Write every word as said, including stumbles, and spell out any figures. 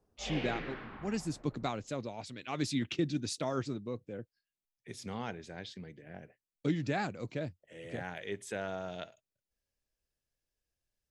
to that. But what is this book about? It sounds awesome. And obviously your kids are the stars of the book there. It's not. It's actually my dad. Oh, your dad. Okay. Yeah. Okay. It's uh